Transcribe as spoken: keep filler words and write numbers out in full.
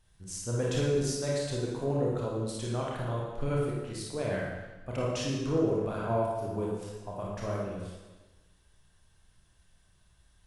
The metodes next to the corner columns do not come out perfectly square, but are too broad by half the width of our triglyph.